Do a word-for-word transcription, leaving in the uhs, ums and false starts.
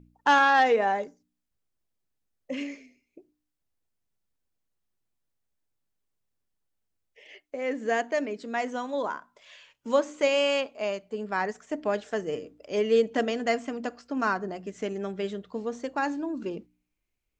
Ai, ai. Exatamente, mas vamos lá. Você é, tem vários que você pode fazer. Ele também não deve ser muito acostumado, né? Que se ele não vê junto com você, quase não vê.